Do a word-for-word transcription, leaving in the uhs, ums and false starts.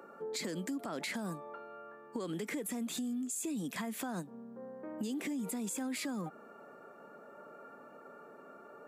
成都宝创，我们的客餐厅现已开放，您可以在销售、